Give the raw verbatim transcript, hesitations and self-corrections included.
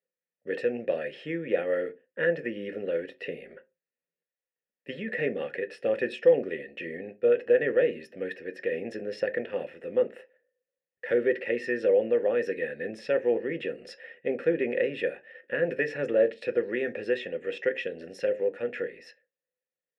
Written by Hugh Yarrow and the Evenlode team. The U K market started strongly in June, but then erased most of its gains in the second half of the month. COVID cases are on the rise again in several regions, including Asia, and this has led to the reimposition of restrictions in several countries.